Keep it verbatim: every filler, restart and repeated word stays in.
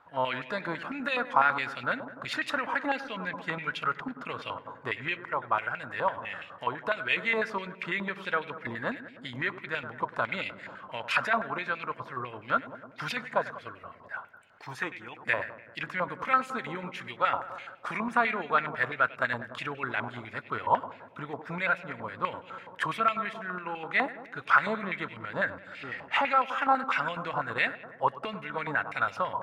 어, 일단 그 현대 과학에서는 그 실체를 확인할 수 없는 비행 물체를 통틀어서 네, 유에프오라고 말을 하는데요. 네. 어, 일단 외계에서 온 비행 엽시라고도 불리는 이 유에프오에 대한 목격담이 어, 가장 오래전으로 거슬러 오면 구 세기까지 거슬러 나옵니다. 구 세기요? 네. 이를테면 그 프랑스 리옹 주교가 구름 사이로 오가는 배를 봤다는 기록을 남기기도 했고요. 그리고 국내 같은 경우에도 조선왕조실록의 그 광해군 일기에 보면은 네. 해가 환한 강원도 하늘에 어떤 물건이 나타나서